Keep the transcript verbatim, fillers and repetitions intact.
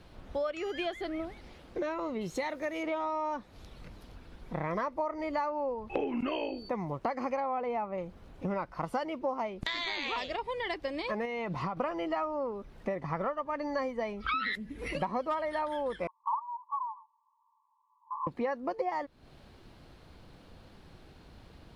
પોર્યું દેસન નું હું વિચાર કરી રહ્યો રાણાપોર ની લાવું તો મોટા ઘાઘરા વાળી આવે એમના ખર્ચા ની પોહાય ઘાઘરા કોણ નડે તને અને ભાભરા ની લાવું તે ઘાઘરો ટપાડીને નાહી જાય દાહોદ વાળી લાવું તે રૂપિયા બધે